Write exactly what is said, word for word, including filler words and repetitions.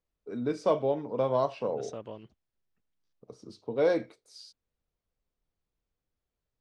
Lissabon oder Warschau? Lissabon. Das ist korrekt.